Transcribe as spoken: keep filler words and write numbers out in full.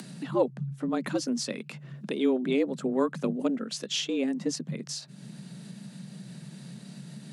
I hope, for my cousin's sake, that you will be able to work the wonders that she anticipates.